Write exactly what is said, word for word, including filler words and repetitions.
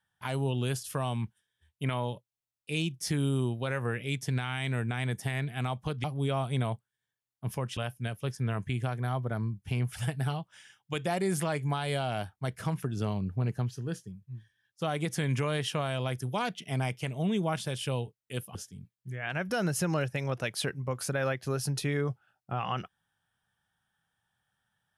I will list from, you know, eight to whatever, eight to nine or nine to ten. And I'll put, the, we all, you know, unfortunately left Netflix and they're on Peacock now, but I'm paying for that now. But that is like my, uh, my comfort zone when it comes to listing. Mm. So I get to enjoy a show I like to watch, and I can only watch that show if I'm listening. Yeah, and I've done a similar thing with like certain books that I like to listen to uh, on